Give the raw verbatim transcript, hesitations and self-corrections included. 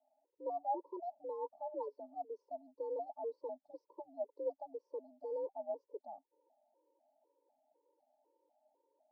নগৰখনত নখন ৰাজহুৱা বিশ্ববিদ্যালয় আৰু ছয়ত্ৰিশখন ব্যক্তিগত বিশ্ববিদ্যালয় অৱস্থিত।